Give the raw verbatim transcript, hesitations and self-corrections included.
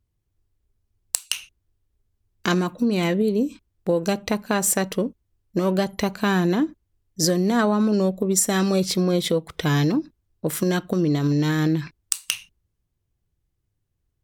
amakumi abiri bw'ogattako asatu n'ogattako ana zonna awamu n'okubisaamu ekimu ekyokutaano ofuna kkumi na munaana.